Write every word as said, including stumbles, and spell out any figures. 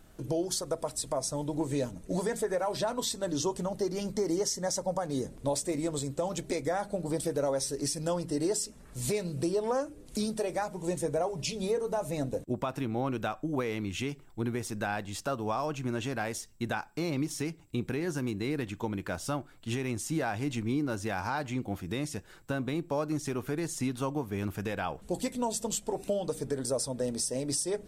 bolsa da participação do governo. O governo federal já nos sinalizou que não teria interesse nessa companhia. Nós teríamos, então, de pegar com o governo federal essa, esse não interesse, vendê-la e entregar para o governo federal o dinheiro da venda. O patrimônio da U E M G, Universidade Estadual de Minas Gerais, e da E M C, Empresa Mineira de Comunicação, que gerencia a Rede Minas e a Rádio Inconfidência, também podem ser oferecidos ao governo federal. Por que que nós estamos propondo a federalização da E M C? A E M C